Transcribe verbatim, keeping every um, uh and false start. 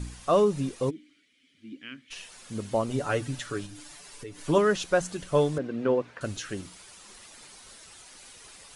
Oh, the oak, the ash, and the bonny ivy tree, they flourish best at home in the north country.